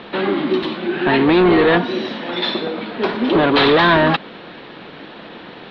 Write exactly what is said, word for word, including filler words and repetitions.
almendras, mermelada.